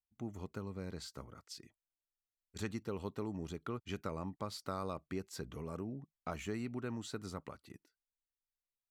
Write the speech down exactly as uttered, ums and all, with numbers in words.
v hotelové restauraci. Ředitel hotelu mu řekl, že ta lampa stála pět set dolarů a že ji bude muset zaplatit.